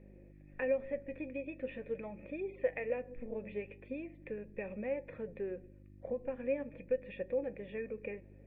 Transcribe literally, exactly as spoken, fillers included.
Alors cette petite visite au château de Lantis, elle a pour objectif de permettre de reparler un petit peu de ce château. On a déjà eu l'occasion